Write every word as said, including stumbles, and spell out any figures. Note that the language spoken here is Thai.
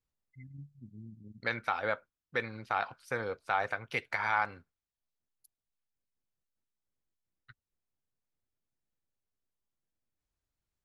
อืมเป็นสายแบบเป็นสาย observe สายสังเกตการณ์